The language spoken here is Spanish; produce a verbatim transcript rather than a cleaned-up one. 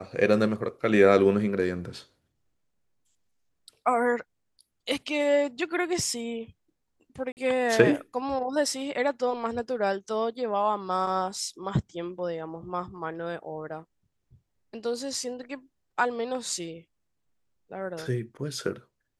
eran de mejor calidad algunos ingredientes. A ver, es que yo creo que sí, porque ¿Sí? como vos decís, era todo más natural, todo llevaba más, más tiempo, digamos, más mano de obra. Entonces siento que al menos sí, la verdad. Sí, puede ser.